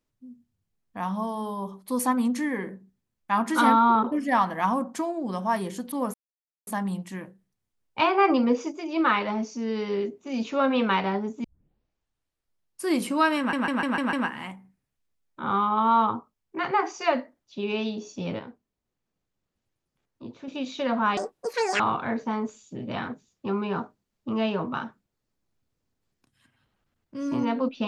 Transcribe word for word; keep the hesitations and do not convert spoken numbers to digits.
然后做三明治，然后之前都啊，是这样的，然后中午的话也是做三明治。哎，那你们是自己买的还是自己去外面买的还是自己？自己去外面买买买买买买。哦，那那是要节约一些的。你出去吃的话，要二三十这样子，有没有？应该有吧。现在不嗯，便宜。